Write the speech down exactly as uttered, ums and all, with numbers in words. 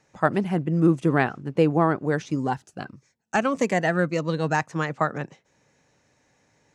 apartment had been moved around, that they weren't where she left them. I don't think I'd ever be able to go back to my apartment.